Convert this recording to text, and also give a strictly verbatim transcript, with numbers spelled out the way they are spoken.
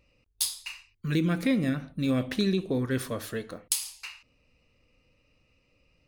Mlima Kenya ni wa pili kwa urefu Afrika.